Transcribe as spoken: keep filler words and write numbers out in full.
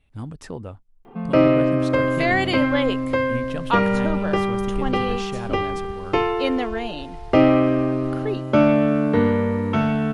Now Matilda. Faraday Lake, and he jumps October so as to get into the shadow, as it were. In the rain. Crete.